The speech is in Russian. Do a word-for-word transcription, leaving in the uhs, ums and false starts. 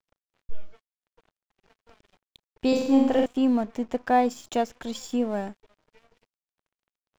песня трофима ты такая сейчас красивая